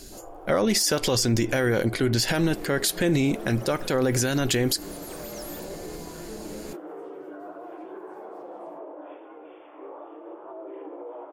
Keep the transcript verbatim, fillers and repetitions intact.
Early settlers in the area included Hamnet Kirk Spinney and Doctor Alexander James.